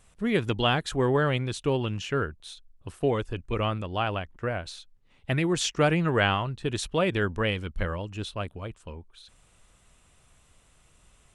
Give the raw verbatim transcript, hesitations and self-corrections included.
Three of the blacks were wearing the stolen shirts. A fourth had put on the lilac dress, and they were strutting around to display their brave apparel just like white folks.